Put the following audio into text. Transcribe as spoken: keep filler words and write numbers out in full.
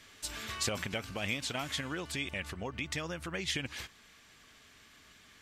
Self-conducted by Hanson Auction Realty. And for more detailed information,